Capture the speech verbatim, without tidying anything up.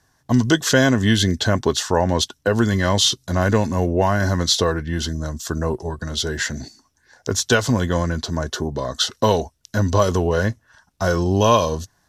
I'm a big fan of using templates for almost everything else, and I don't know why I haven't started using them for note organization. That's definitely going into my toolbox. Oh, and by the way, I love